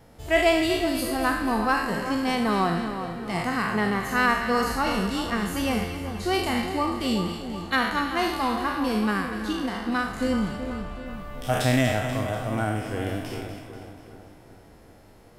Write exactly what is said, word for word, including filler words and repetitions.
ประเด็นนี้คุณสุภลักษณ์มองว่าเกิดขึ้นแน่นอนแต่ถ้าหากนานาชาติโดยเฉพาะอย่างยิ่งอาเซียนช่วยกันท้วงติงอาจทำให้กองทัพเมียนมาคิดหนักมากขึ้นใช่แน่ครับกองทัพพม่าไม่เคยยังคิด